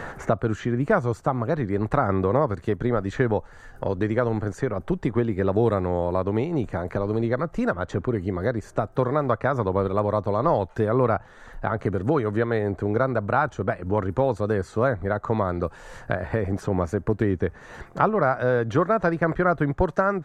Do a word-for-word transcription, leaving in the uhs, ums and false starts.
sta per uscire di casa o sta magari rientrando, no? Perché prima dicevo ho dedicato un pensiero a tutti quelli che lavorano la domenica, anche la domenica mattina, ma c'è pure chi magari sta tornando a casa dopo aver lavorato la notte. Allora anche per voi ovviamente un grande abbraccio, beh, buon riposo adesso, eh, mi raccomando, eh, insomma, se potete. Allora, eh, giornata di campionato importante